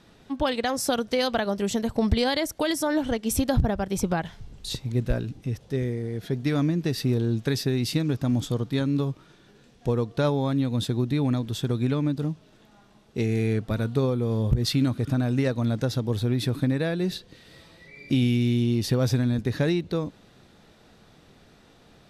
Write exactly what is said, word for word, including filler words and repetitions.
El gran sorteo para contribuyentes cumplidores. ¿Cuáles son los requisitos para participar? Sí, ¿qué tal? Este, efectivamente, sí, el trece de diciembre estamos sorteando por octavo año consecutivo un auto cero kilómetro eh, para todos los vecinos que están al día con la tasa por servicios generales, y se va a hacer en el Tejadito.